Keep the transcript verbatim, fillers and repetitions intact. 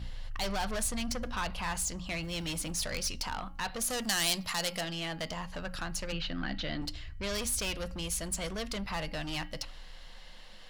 I love listening to the podcast and hearing the amazing stories you tell. Episode nine, Patagonia, the death of a conservation legend, really stayed with me since I lived in Patagonia at the time.